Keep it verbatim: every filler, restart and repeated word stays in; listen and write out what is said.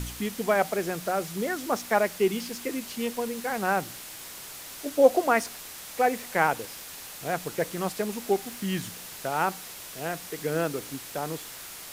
o espírito vai apresentar as mesmas características que ele tinha quando encarnado, um pouco mais clarificadas, né? Porque aqui nós temos o corpo físico, tá? É, pegando aqui, que está nos